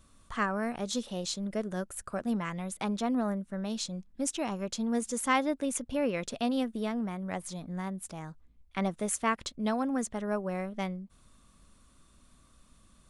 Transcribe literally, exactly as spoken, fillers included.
Power, education, good looks, courtly manners, and general information, Mister Egerton was decidedly superior to any of the young men resident in Lansdale, and of this fact no one was better aware than